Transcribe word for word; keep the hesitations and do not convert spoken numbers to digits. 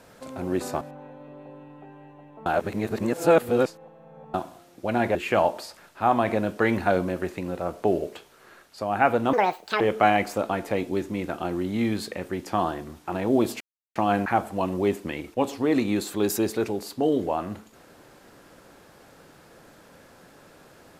and recycle. Now, when I go to shops, how am I going to bring home everything that I've bought? So I have a number of carrier bags that I take with me that I reuse every time, and I always try and have one with me. What's really useful is this little small one.